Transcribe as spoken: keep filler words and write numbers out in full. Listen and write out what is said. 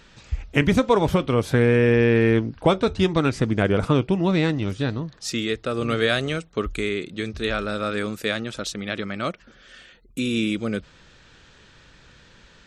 Empiezo por vosotros. Eh, ¿Cuánto tiempo en el seminario? Alejandro, tú nueve años ya, ¿no? Sí, he estado nueve años porque yo entré a la edad de once años al seminario menor y, bueno...